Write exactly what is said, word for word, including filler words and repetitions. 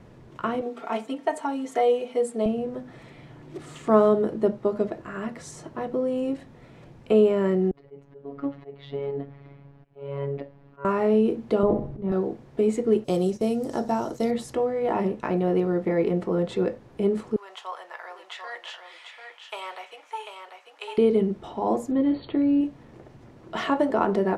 I'm, I think that's how you say his name, from the book of Acts, I believe, and it's biblical fiction, and I don't know basically anything about their story. I, I know they were very influential influential in the early church, and I think they and I think aided in Paul's ministry. I haven't gotten to that